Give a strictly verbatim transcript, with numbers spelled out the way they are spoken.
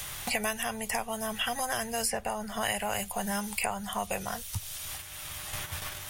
که من هم میتوانم همان اندازه به آنها ارائه کنم که آنها به من.